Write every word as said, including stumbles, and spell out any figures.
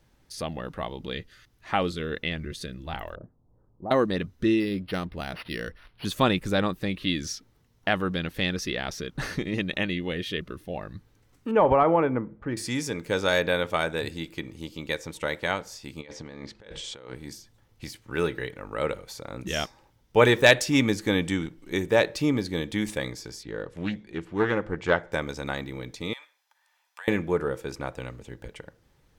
somewhere probably, Hauser, Anderson, Lauer. Lauer made a big jump last year, which is funny because I don't think he's ever been a fantasy asset in any way, shape, or form. No, but I wanted him preseason because I identified that he can he can get some strikeouts, he can get some innings pitched, so he's he's really great in a roto sense. Yeah. But if that team is going to do if that team is going to do things this year, if we if we're going to project them as a ninety win team, Brandon Woodruff is not their number three pitcher.